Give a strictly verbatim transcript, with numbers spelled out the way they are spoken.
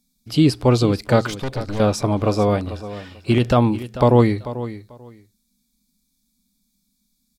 идти использовать как что-то для самообразования. Или там порой